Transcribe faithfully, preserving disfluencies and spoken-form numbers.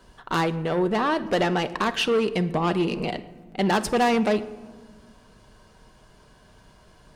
I know that, but am I actually embodying it? And that's what I invite